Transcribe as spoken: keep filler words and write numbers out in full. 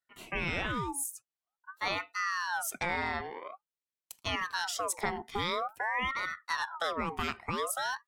Yes. Those, um, innovations come painful and uh, they weren't that crazy.